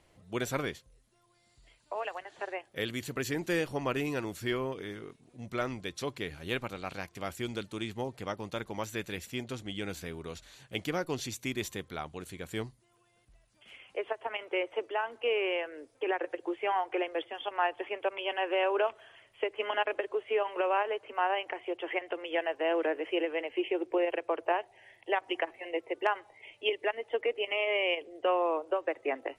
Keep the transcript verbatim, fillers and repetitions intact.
Buenas tardes. Hola, buenas tardes. El vicepresidente Juan Marín anunció eh, un plan de choque ayer para la reactivación del turismo que va a contar con más de trescientos millones de euros. ¿En qué va a consistir este plan? ¿Bonificación? Exactamente. Este plan que, que la repercusión, aunque la inversión son más de trescientos millones de euros, se estima una repercusión global estimada en casi ochocientos millones de euros, es decir, el beneficio que puede reportar la aplicación de este plan. Y el plan de choque tiene dos, dos vertientes.